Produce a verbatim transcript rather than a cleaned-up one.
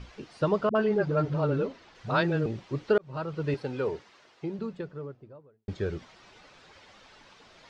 సమకాలీన గ్రంథాలలో ఆయనను ఉత్తర భారతదేశంలో హిందూ చక్రవర్తిగా వర్ణించారు.